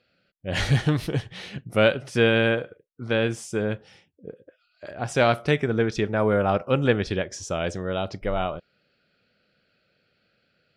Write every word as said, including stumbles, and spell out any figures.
Um, but uh, there's, uh, so I've taken the liberty of now we're allowed unlimited exercise and we're allowed to go out